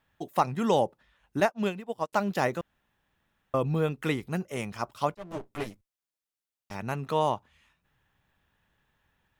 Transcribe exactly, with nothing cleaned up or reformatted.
ฝั่งยุโรปและเมืองที่พวกเขาตั้งใจก็เอ่อเมืองกรีกนั่นเองครับเขาจะบุกกรีกแต่นั่นก็